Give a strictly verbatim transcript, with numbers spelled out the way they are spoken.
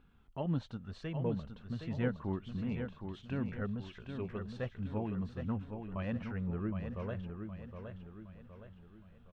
Almost at the same Almost moment, the Missus Eyrecourt's maid disturbed her mistress over the second volume of the novel by entering the room with a letter.